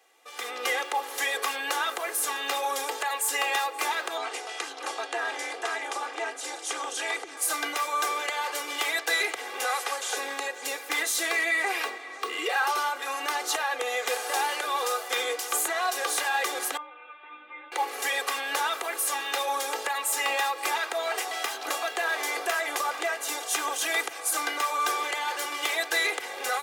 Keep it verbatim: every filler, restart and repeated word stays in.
Мне пофигу на боль, со мною танцы и алкоголь. Пропадаю и таю в объятиях чужих. Со мною рядом не ты, но больше нет, не пиши. Я ловлю ночами вертолеты, совершаю взлет. Пофигу на боль, со мною танцы и алкоголь. Пропадаю и таю в объятиях чужих. Со мною